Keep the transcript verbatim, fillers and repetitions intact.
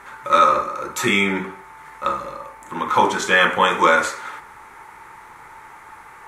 uh, a team uh, from a coaching standpoint who has